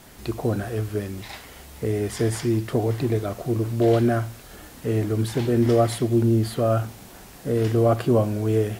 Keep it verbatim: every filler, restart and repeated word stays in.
dikhona eveni eh sesithokotile kakhulu ukubona eh lo msebenzi lowasukunyiswa eh lowakhiwa nguye